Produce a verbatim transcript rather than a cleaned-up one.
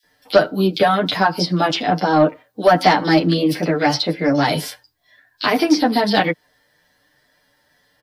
but we don't talk as much about what that might mean for the rest of your life. I think sometimes under